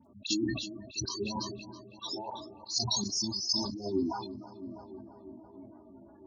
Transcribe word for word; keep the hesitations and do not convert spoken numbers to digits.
deux, quatre-vingts, trois, cinquante-cinq, cent vingt.